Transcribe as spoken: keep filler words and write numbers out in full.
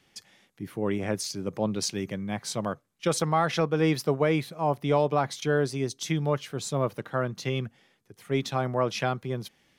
before he heads to the Bundesliga next summer. Justin Marshall believes the weight of the All Blacks jersey is too much for some of the current team. The three-time world champions